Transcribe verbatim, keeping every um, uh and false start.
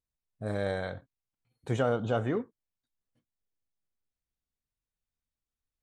É, tu já, já viu?